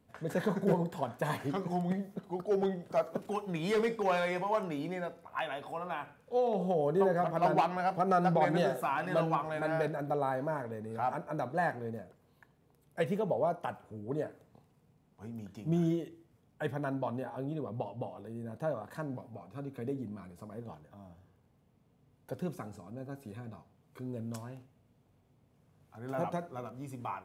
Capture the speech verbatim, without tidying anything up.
ไม่ใช่เขากลัวมึงถอดใจเขากลัวมึงกลัวมึงกลัวหนียังไม่กลัวอะไรเพราะว่าหนีนี่นะตายหลายคนแล้วนะโอ้โหนี่นะครับพนันระวังนะครับพนันบอลเนี่ยมันเป็นอันตรายมากเลยนี่อันดับแรกเลยเนี่ยไอ้ที่เขาบอกว่าตัดหูเนี่ยเฮ้ยมีจริงมีไอ้พนันบอลเนี่ยเอางี้ดีกว่าเบาเบาเลยนะถ้าว่าขั้นเบาเบาเท่าที่เคยได้ยินมาเนี่ยสมัยก่อนเนี่ยกระทืบสั่งสอนได้ถ้าสี่ห้าดอกคือเงินน้อยอันนี้ระดับระดับยี่สิบบาท